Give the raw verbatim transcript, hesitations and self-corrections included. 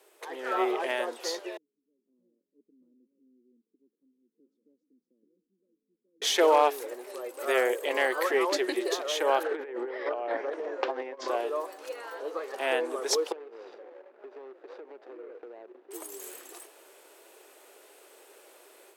community and show off their inner creativity, to show off who they really are on the inside. And this place is a facilitator for that.